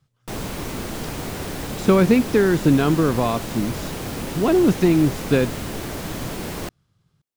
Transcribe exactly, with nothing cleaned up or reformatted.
So I think there's a number of options. One of the things that